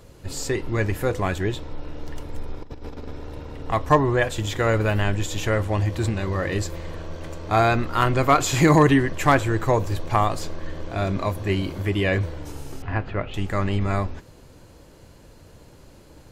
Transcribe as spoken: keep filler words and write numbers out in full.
Let's see where the fertilizer is. I'll probably actually just go over there now just to show everyone who doesn't know where it is. Um, and I've actually already tried to record this part um, of the video. I had to actually go on email